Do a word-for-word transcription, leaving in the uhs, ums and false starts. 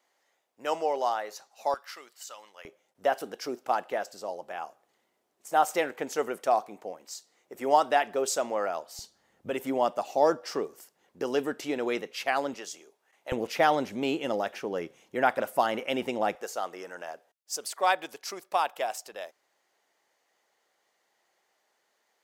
No more lies, hard truths only. That's what the Truth Podcast is all about. It's not standard conservative talking points. If you want that, go somewhere else. But if you want the hard truth delivered to you in a way that challenges you and will challenge me intellectually, you're not going to find anything like this on the internet. Subscribe to the Truth Podcast today.